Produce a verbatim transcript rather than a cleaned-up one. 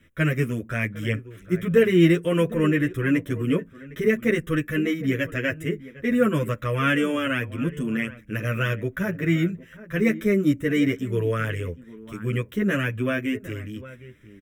kana githukangie. Itunda rĩrĩ onokorwo nĩ rĩtũre nĩ kĩgunyo kĩrĩa kĩrĩtũrĩkanĩirie gatagatĩ rĩrĩ ona ũthaka warĩo wa rangi mũtune na gathangũ ka green karĩa kenyitĩrĩire igũrũ warĩo. Kĩgunyo kĩna rangi wa gĩtĩri.